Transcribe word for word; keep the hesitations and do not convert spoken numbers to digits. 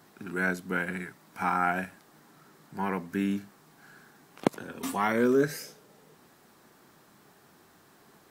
Raspberry Pi Model B uh, wireless.